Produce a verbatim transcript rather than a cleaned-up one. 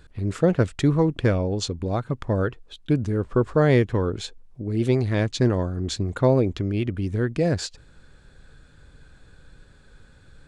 In front of two hotels a block apart stood their proprietors, waving hats and arms and calling to me to be their guest.